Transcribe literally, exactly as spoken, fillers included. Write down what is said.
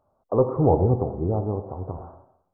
阿拉看毛病的动力也是要长大。